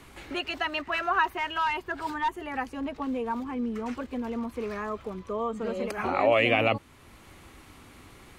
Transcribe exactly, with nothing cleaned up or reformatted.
De que también podemos hacerlo esto como una celebración de cuando llegamos al millón, porque no lo hemos celebrado con todos, solo celebramos. Ah, oiga, la...